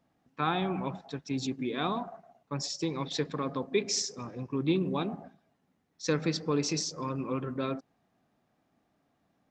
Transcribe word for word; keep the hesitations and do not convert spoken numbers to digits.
time of thirty G P L, consisting of several topics, uh, including one, service policies on older adults.